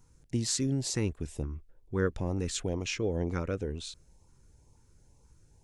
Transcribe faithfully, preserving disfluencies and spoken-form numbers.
These soon sank with them, whereupon they swam ashore and got others.